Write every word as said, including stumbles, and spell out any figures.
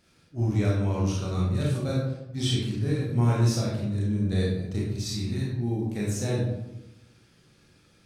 uğrayan, maruz kalan bir yer. Fakat bir şekilde mahalle sakinlerinin de tepkisiyle bu kentsel